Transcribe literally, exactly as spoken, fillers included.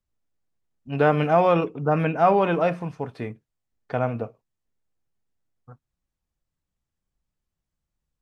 ده من اول ده من اول الايفون اربعتاشر الكلام ده.